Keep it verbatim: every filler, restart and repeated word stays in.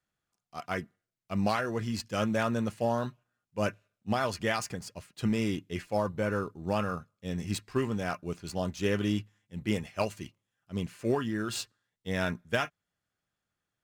I, I admire what he's done down in the farm, but Myles Gaskin's, to me, a far better runner, and he's proven that with his longevity and being healthy. I mean, four years, and that